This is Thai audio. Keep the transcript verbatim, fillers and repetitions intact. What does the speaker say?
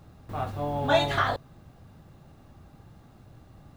ขอโทษไม่ทัน